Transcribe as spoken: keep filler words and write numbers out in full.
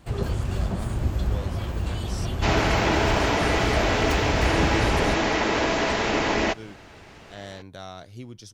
And uh, he would just